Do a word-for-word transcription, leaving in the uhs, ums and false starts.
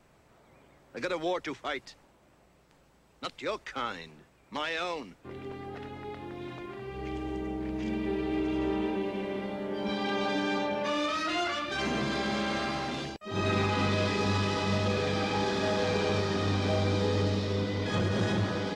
I got a war to fight. Not your kind, my own.